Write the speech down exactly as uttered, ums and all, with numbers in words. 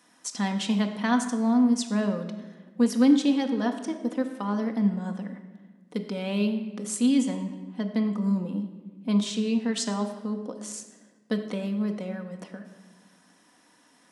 This time she had passed along this road was when she had left it with her father and mother. The day, the season, had been gloomy, and she herself hopeless, but they were there with her.